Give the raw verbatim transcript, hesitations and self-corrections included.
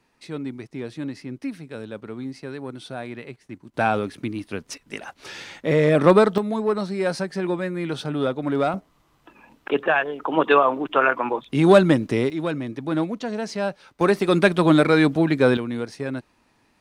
de Investigaciones Científicas de la provincia de Buenos Aires, exdiputado, exministro, etcétera. Eh, Roberto, muy buenos días. Axel Gomendi lo saluda. ¿Cómo le va? ¿Qué tal? ¿Cómo te va? Un gusto hablar con vos. Igualmente, igualmente. Bueno, muchas gracias por este contacto con la radio pública de la Universidad Nacional.